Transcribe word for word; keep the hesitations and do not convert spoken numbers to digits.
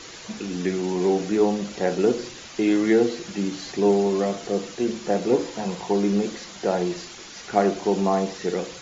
Leurobium tablets, Aerius disloratadine tablets, and Colimix discalcomyces syrup.